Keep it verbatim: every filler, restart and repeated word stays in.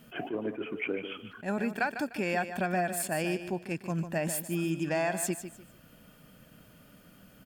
sicuramente successo. È un ritratto che attraversa epoche e contesti diversi.